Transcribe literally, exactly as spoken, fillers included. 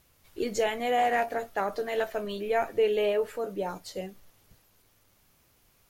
Il genere era trattato nella famiglia delle Euforbiaceae.